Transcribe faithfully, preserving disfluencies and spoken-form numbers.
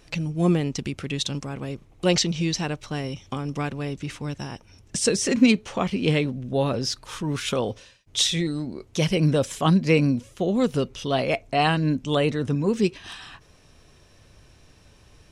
Woman to be produced on Broadway. Langston Hughes had a play on Broadway before that. So Sidney Poitier was crucial to getting the funding for the play and later the movie.